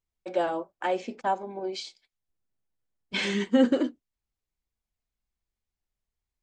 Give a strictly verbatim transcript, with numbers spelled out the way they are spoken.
Legal. Aí ficávamos